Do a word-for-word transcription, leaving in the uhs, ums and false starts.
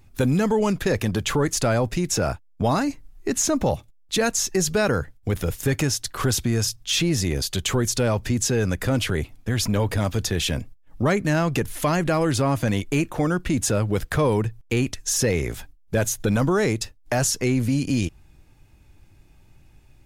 the number one pick in Detroit-style pizza. Why? It's simple. Jets is better. With the thickest, crispiest, cheesiest Detroit-style pizza in the country, there's no competition. Right now, get five dollars off any eight-corner pizza with code eight save. That's the number eight, S A V E.